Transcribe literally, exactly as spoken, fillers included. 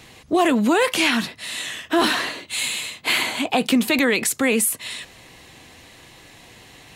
What a workout! Oh. At Configure Express,